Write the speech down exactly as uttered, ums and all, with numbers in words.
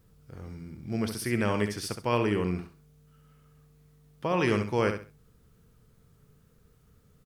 Mun mielestä siinä on itse asiassa paljon, paljon koettu